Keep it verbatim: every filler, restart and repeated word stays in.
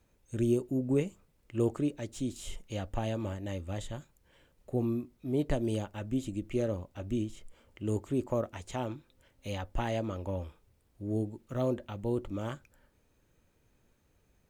Rie ugwe, lokri achich e apaya ma Naivasha. Kuom mita mia abich gi piero abich, lokri kor acham e apaya ma Ngong'. Wuog round about ma